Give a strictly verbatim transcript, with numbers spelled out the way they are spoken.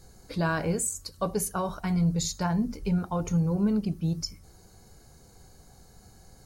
Klar ist, ob es auch einen Bestand im autonomen Gebiet